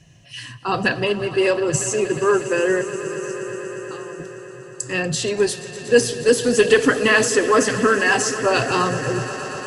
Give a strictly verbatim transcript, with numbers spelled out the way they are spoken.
Um, that made me be able to see the bird better. Um, and she was, this, this was a different nest. It wasn't her nest, but um,